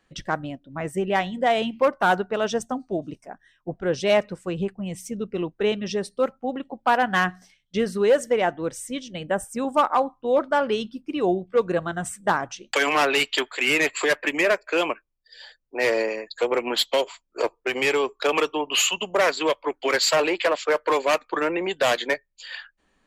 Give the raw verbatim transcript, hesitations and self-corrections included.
medicamento, mas ele ainda é importado pela gestão pública. O projeto foi reconhecido pelo Prêmio Gestor Público Paraná, diz o ex-vereador Sidney da Silva, autor da lei que criou o programa na cidade. Foi uma lei que eu criei, né, que foi a primeira Câmara, né, Câmara Municipal, a primeira Câmara do, do Sul do Brasil a propor essa lei, que ela foi aprovada por unanimidade, né?